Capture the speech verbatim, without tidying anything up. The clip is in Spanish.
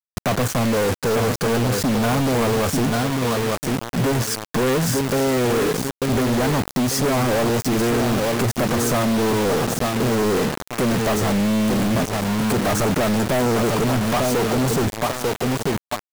está pasando esto, estoy alucinando o algo así, o algo así. Después eh, veía noticias o algo así de qué está pasando, eh, qué me pasa a mí, qué pasa al planeta, de cómo pasó, cómo se pasó, cómo se